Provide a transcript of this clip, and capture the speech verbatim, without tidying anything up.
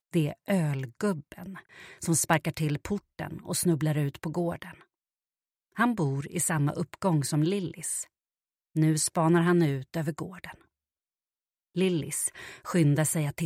Det är ölgubben som sparkar till porten och snubblar ut på gården. Han bor i samma uppgång som Lillis. Nu spanar han ut över gården. Lillis skyndar sig att